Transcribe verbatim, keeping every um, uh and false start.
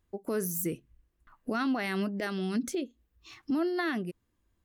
ukozze? Wambwa yamuddamu nti, munnange